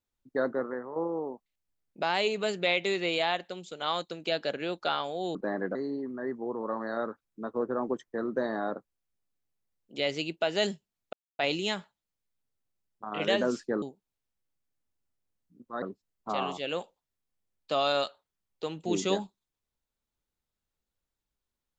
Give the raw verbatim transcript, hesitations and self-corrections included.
क्या कर रहे हो? भाई बस बैठे हुए थे यार। तुम सुनाओ, तुम क्या कर रहे हो, कहाँ हो? बताएं रे भाई, मैं भी बोर हो रहा हूँ यार। मैं सोच रहा हूँ कुछ खेलते हैं यार। जैसे कि पजल, पहेलियां, हाँ, रिडल्स। रिडल्स खेल भाई। चलो हाँ। चलो। तो तुम ठीक पूछो। है।